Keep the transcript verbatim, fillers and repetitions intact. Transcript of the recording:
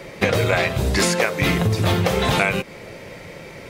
Nederlijn, de Scabiet en